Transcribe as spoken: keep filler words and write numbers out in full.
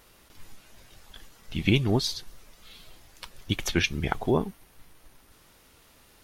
Die Venus liegt zwischen Merkur